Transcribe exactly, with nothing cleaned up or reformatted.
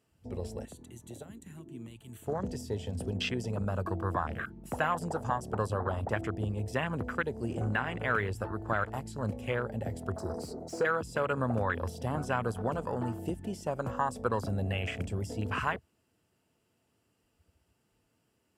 Hospital's List is designed to help you make informed decisions when choosing a medical provider. Thousands of hospitals are ranked after being examined critically in nine areas that require excellent care and expertise. Sarasota Memorial stands out as one of only fifty-seven hospitals in the nation to receive high